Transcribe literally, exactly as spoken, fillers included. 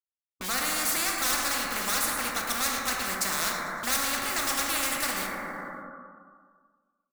வரிசையா கார்களை இப்படி வாசப்படி பக்கமா நிப்பாட்டி வச்சா நாம எப்படி நம்ம வண்டியை எடுக்கிறது?